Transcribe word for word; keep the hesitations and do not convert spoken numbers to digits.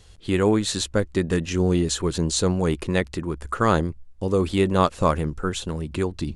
He had always suspected that Julius was in some way connected with the crime, although he had not thought him personally guilty.